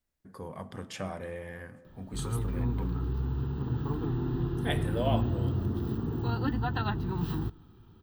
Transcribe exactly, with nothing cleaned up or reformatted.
ecco, approcciare con questo strumento. Eh, te lo auguro. 어, 어디 갔다 가 지금?